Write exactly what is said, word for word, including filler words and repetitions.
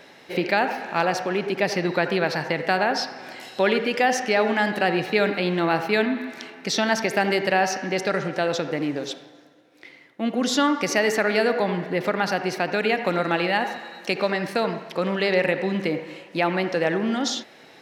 eficaz a las políticas educativas acertadas, políticas que aunan tradición e innovación, que son las que están detrás de estos resultados obtenidos. Un curso que se ha desarrollado con, de forma satisfactoria, con normalidad, que comenzó con un leve repunte y aumento de alumnos,